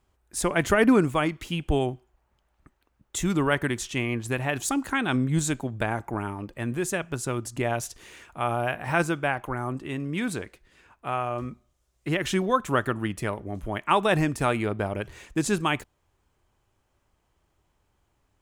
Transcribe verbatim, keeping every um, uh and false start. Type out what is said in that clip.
So I tried to invite people to the Record Exchange that had some kind of musical background, and this episode's guest uh, has a background in music. Um, he actually worked record retail at one point. I'll let him tell you about it. This is Mike.